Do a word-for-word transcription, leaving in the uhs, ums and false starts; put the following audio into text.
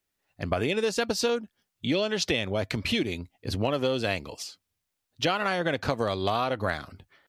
And by the end of this episode, you'll understand why computing is one of those angles. John and I are going to cover a lot of ground,